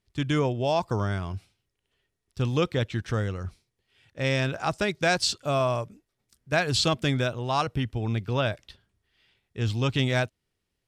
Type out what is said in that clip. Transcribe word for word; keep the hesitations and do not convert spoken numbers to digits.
to do a walk around, to look at your trailer. And I think that's uh, that is something that a lot of people neglect, is looking at